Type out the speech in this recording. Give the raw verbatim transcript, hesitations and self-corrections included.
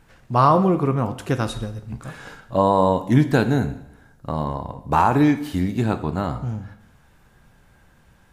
마음을 그러면 어떻게 다스려야 됩니까? 어, 일단은 어, 말을 길게 하거나 음.